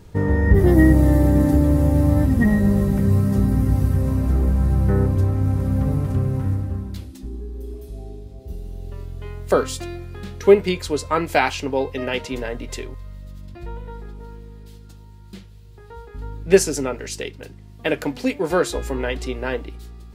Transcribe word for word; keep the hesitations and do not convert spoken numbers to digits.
First, Twin Peaks was unfashionable in nineteen ninety-two. This is an understatement, and a complete reversal from nineteen ninety.